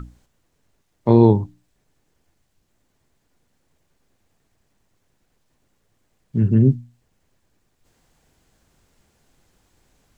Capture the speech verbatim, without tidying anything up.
Oh. Mhm.